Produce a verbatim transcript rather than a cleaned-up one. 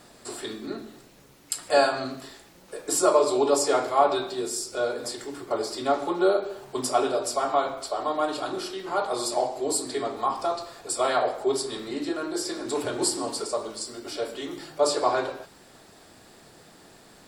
zu finden. Ähm, es ist aber so, dass ja gerade das äh, Institut für Palästinakunde uns alle da zweimal, zweimal meine ich, angeschrieben hat, also es auch groß ein Thema gemacht hat. Es war ja auch kurz in den Medien ein bisschen, insofern mussten wir uns deshalb ein bisschen mit beschäftigen. Was ich aber halt